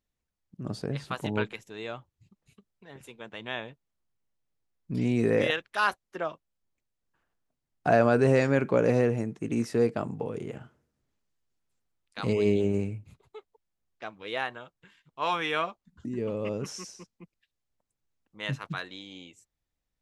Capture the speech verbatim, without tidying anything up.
No sé, Es fácil para supongo el que que estudió. El cincuenta y nueve. ni idea. Fidel Castro. Además de Hemer, ¿cuál es el gentilicio de Camboya? Camboyín. Eh, Camboyano. Obvio. Dios. Mesa feliz.